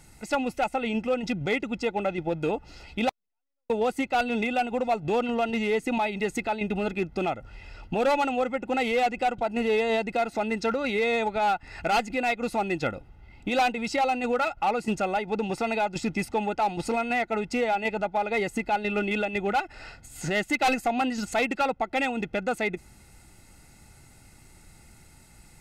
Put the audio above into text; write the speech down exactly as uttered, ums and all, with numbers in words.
వర్షం వస్తే అసలు ఇంట్లో నుంచి బయటకు వచ్చేయకుండా ఈ పొద్దు ఇలా ఓసీ కాలనీ నీళ్ళని కూడా వాళ్ళు దూరంలో అన్ని చేసి మా ఇంటి ఎస్సీ కాలనీ ఇంటి ముందరికి ఇస్తున్నారు. మరో మనం మొరపెట్టుకున్న ఏ అధికారు పత్ని ఏ అధికారు స్పందించడు, ఏ ఒక రాజకీయ నాయకుడు స్పందించాడు. ఇలాంటి విషయాలన్నీ కూడా ఆలోచించాలా. ఇప్పుడు ముసలన్న గారి దృష్టికి తీసుకొని పోతే ఆ ముసలన్నే అక్కడ వచ్చి అనేక దఫాలుగా ఎస్సీ కాలనీలో నీళ్ళన్నీ కూడా ఎస్సీ కాలనీకి సంబంధించిన సైడ్ కాలు పక్కనే ఉంది, పెద్ద సైడ్